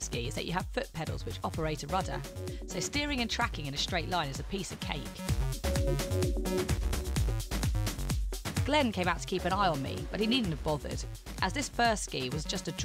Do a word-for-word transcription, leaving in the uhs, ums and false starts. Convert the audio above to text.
ski is that you have foot pedals which operate a rudder, so steering and tracking in a straight line is a piece of cake. Glenn came out to keep an eye on me, but he needn't have bothered, as this first ski was just a